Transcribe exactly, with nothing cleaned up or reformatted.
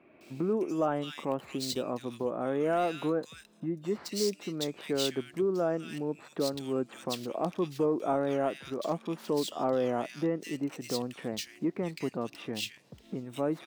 blue line crossing the overboard area. Go, you just need to make sure the blue line moves downwards from the overboard area to the oversold area, then it is a downtrend. You can put option. Invoice